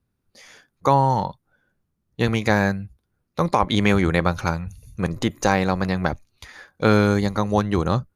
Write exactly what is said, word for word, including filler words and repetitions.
ก็ยังมีการต้องตอบอีเมลอยู่ในบางครั้งเหมือนจิตใจเรามันยังแบบเออยังกังวลอยู่เนาะ